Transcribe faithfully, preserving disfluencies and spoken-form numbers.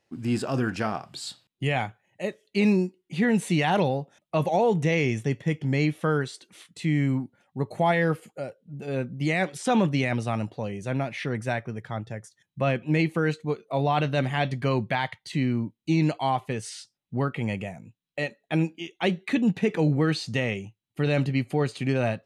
these other jobs. Yeah. In here in Seattle, of all days, they picked May first to require uh, the the some of the Amazon employees. I'm not sure exactly the context, but May first, a lot of them had to go back to in-office working again. And, and I couldn't pick a worse day for them to be forced to do that